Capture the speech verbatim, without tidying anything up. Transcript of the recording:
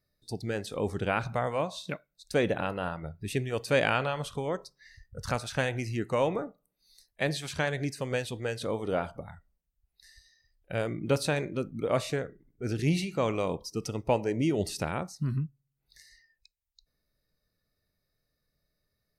tot mens overdraagbaar was. Ja. Dat is de tweede aanname. Dus je hebt nu al twee aannames gehoord. Het gaat waarschijnlijk niet hier komen. En het is waarschijnlijk niet van mens op mens overdraagbaar. Um, dat zijn, dat, als je het risico loopt dat er een pandemie ontstaat... Mm-hmm.